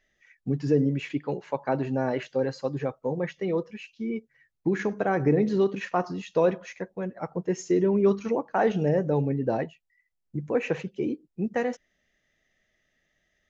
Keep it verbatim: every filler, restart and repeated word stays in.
muitos animes ficam focados na história só do Japão, mas tem outros que puxam para grandes outros fatos históricos que ac- aconteceram em outros locais, né, da humanidade. E, poxa, fiquei interessado.